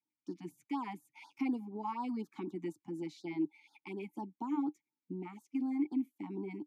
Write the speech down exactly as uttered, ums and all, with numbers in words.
to discuss kind of why we've come to this position. And it's about masculine and feminine